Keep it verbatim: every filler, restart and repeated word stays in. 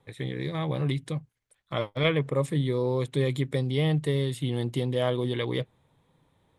Eso yo digo, ah, bueno, listo. Hágale, profe, yo estoy aquí pendiente. Si no entiende algo, yo le voy a